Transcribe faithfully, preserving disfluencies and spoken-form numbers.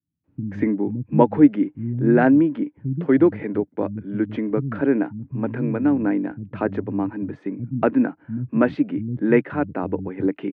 ꯁꯤꯡꯕꯨ ꯃꯈꯣꯏꯒꯤ ꯂꯥꯟꯃꯤꯒꯤ ꯊꯣꯏꯗꯣꯛ ꯍꯦꯟꯗꯣꯛꯄ ꯂꯨꯆꯤꯡꯕ ꯈꯔꯅ ꯃꯊꯪ ꯃꯅꯥꯎ ꯅꯥꯏꯅ ꯊꯥꯖꯕ ꯃꯥꯡꯍꯟꯕꯁꯤꯡ ꯑꯗꯨꯅ ꯃꯁꯤꯒꯤ ꯂꯩꯈꯥ ꯇꯥꯕ ꯑꯣꯏꯍꯜꯂꯛꯈꯤ꯫